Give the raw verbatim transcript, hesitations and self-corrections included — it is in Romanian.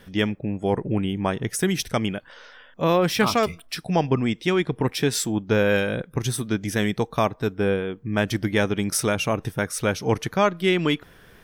D M cum vor unii mai extremiști ca mine. Uh, și așa, okay. ce cum am bănuit eu e că procesul de procesul de designuit o carte de Magic the Gathering slash Artifact slash orice card game e